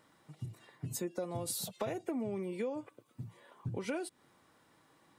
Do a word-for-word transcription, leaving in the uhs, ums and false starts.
цветонос, поэтому у нее уже